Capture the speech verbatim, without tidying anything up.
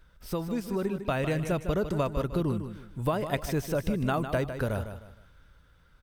सव्वीस वरील पायऱ्यांचा परत वापर करून वाय ॲक्सेससाठी नाव टाईप करा.